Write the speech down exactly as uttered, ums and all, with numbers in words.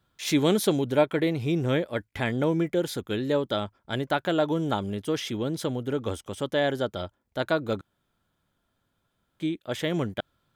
शिवनसमुद्राकडेन ही न्हंय अठ्ठ्याण्णव मीटर सकयल देंवता आनी ताका लागून नामनेचो शिवनसमुद्र घसघसो तयार जाता, ताका गगनचुंबी अशेंय म्हण्टात.